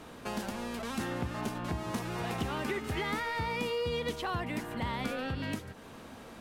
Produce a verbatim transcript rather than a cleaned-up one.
A chartered flight, a chartered flight.